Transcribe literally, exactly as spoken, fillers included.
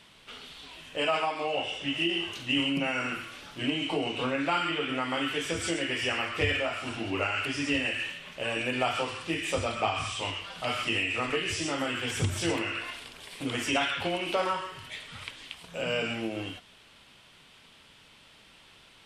Eravamo ospiti di un, di un incontro nell'ambito di una manifestazione che si chiama Terra Futura, che si tiene eh, nella Fortezza d'Abbasso a Firenze, una bellissima manifestazione dove si raccontano ehm,